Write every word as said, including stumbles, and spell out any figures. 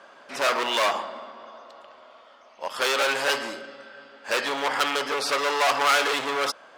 كتاب الله، وخير الهدي هدي محمد صلى الله عليه وسلم،